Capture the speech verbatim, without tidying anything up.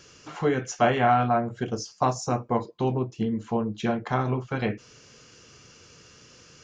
Danach fuhr er zwei Jahre lang für das Fassa Bortolo-Team von Giancarlo Ferretti.